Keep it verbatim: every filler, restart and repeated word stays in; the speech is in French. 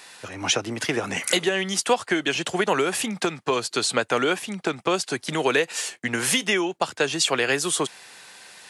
Mon cher Dimitri Vernet. Eh bien, une histoire que bien, j'ai trouvée dans le Huffington Post ce matin. Le Huffington Post qui nous relaie une vidéo partagée sur les réseaux sociaux.